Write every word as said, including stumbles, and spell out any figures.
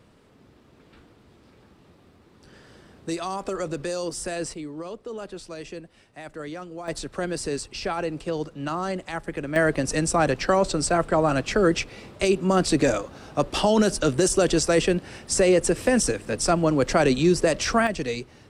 The author of the bill says he wrote the legislation after a young white supremacist shot and killed nine African Americans inside a Charleston, South Carolina church eight months ago. Opponents of this legislation say it's offensive that someone would try to use that tragedy